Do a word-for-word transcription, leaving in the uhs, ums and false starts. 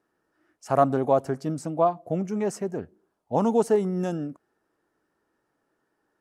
사람들과 들짐승과 공중의 새들, 어느 곳에 있는